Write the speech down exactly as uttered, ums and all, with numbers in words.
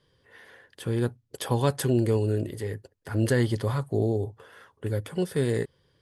저희가 저 같은 경우는 이제 남자이기도 하고 우리가 평소에